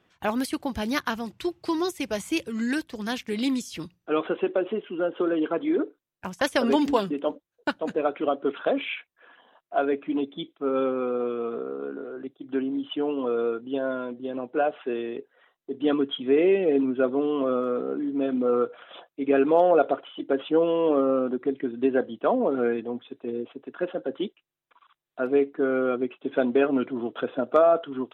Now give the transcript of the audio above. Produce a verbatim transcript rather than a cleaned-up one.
Alors Monsieur Compagna, avant tout, comment s'est passé le tournage de l'émission? Alors ça s'est passé sous un soleil radieux. Alors ça c'est un bon point. Des tem- températures un peu fraîches, avec une équipe, euh, l'équipe de l'émission euh, bien bien en place et, et bien motivée. Et nous avons euh, eu même euh, également la participation euh, de quelques des habitants. Euh, et donc c'était c'était très sympathique. Avec euh, avec Stéphane Bern, toujours très sympa, toujours